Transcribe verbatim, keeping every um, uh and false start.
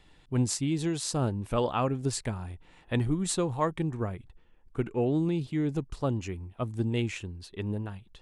when Caesar's son fell out of the sky, and whoso hearkened right could only hear the plunging of the nations in the night.